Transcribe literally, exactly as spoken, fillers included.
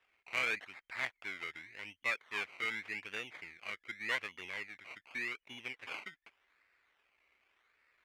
College was packed already, and but for a firm's intervention, I could not have been able to secure even a seat.